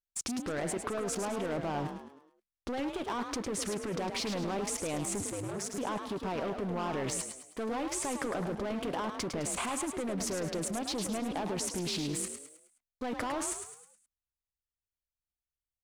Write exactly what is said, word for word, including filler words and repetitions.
steeper as it grows lighter above. Blanket octopus reproduction and lifespan. Since they mostly occupy open waters, the life cycle of the blanket octopus hasn't been observed as much as many other species. Like all